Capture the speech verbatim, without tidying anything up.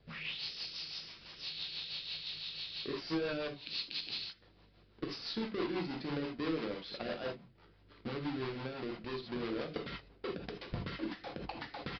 It's uh, it's super easy to make build-ups. I, I maybe you remember this build-up.